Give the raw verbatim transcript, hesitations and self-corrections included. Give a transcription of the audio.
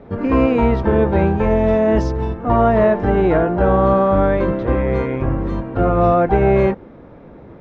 He's moving, yes, I have the anointing. God is